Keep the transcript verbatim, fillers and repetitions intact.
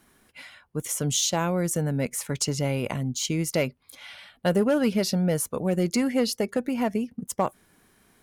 with some showers in the mix for today and Tuesday. Now, they will be hit and miss, but where they do hit, they could be heavy. It's spot